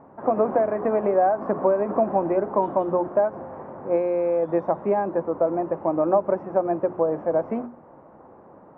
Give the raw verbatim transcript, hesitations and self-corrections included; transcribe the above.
Las conductas de irritabilidad se pueden confundir con conductas eh, desafiantes totalmente, cuando no precisamente puede ser así.